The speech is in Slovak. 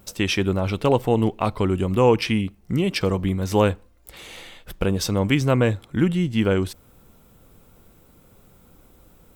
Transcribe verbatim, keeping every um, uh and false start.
Stejšie do nášho telefónu ako ľuďom do očí, niečo robíme zle. V prenesenom význame ľudí dívajú